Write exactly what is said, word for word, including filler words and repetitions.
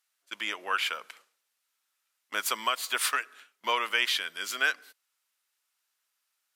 to be at worship. It's a much different motivation, isn't it?